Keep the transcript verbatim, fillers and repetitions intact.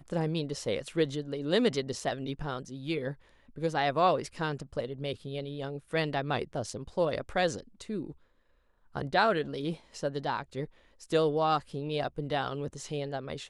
that I mean to say it's rigidly limited to seventy pounds a year, because I have always contemplated making any young friend I might thus employ a present, too. Undoubtedly, said the doctor, still walking me up and down with his hand on my sh